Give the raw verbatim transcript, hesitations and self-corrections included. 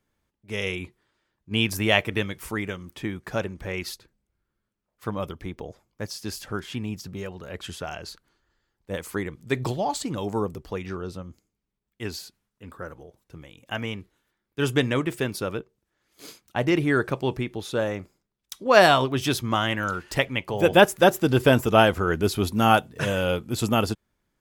gay needs the academic freedom to cut and paste from other people. That's just her. She needs to be able to exercise that freedom. The glossing over of the plagiarism is incredible to me. I mean, there's been no defense of it. I did hear a couple of people say, well, it was just minor technical. Th- that's that's the defense that I've heard. This was not uh, this was not a